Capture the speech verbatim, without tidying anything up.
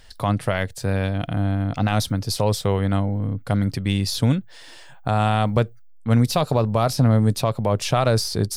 contract uh, uh, announcement is also, you know, coming to be soon. Uh, but when we talk about Barca and when we talk about Charas, it's